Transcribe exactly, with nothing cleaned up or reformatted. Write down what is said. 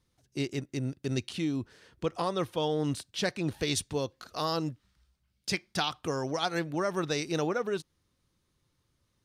in, in, in the queue, but on their phones, checking Facebook, on TikTok or wherever they, you know, whatever it is.